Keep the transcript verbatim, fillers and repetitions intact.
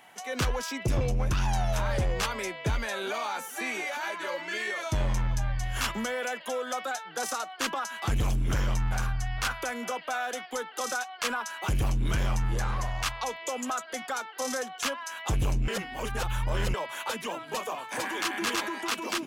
You know what she doing. Ay, mami, dámelo así. Ay, Dios mío. Mira el culote de esa tipa. Ay, Dios mío. Tengo perico y codeína. Ay, Dios mío. Automática con el chip. Ay, Dios mío. Oye, no. Ay, Dios mío.